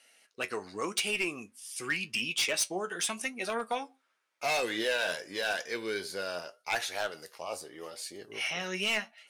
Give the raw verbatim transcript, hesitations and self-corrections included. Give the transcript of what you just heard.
like a rotating three D chessboard or something, as I recall. Oh, yeah, yeah. It was, uh, I actually have it in the closet. You want to see it? Real Hell quick? Yeah.